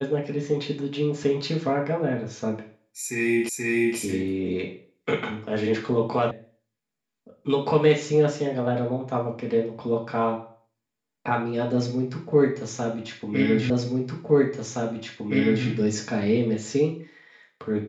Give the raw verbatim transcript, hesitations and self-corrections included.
mas naquele sentido de incentivar a galera, sabe? Sei, sei, sei. E a gente colocou... A... No comecinho, assim, a galera não tava querendo colocar caminhadas muito curtas, sabe? Tipo, menos hum. de muito curtas, sabe? Tipo, menos hum. de dois quilômetros, assim. Porque